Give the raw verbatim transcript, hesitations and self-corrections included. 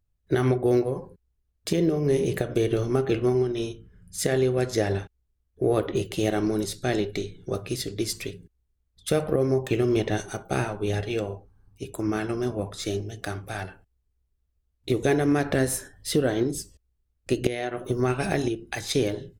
Namugongo tye nonge i kabedo ma kilwongo ni Sale-Wajala Ward i Kira Municipality, Wakiso District, cok romo kilomita apar wi aryo i kumalo me wok ceng me Kampala. Uganda Martyrs Shrines kigero i mwaka alip acel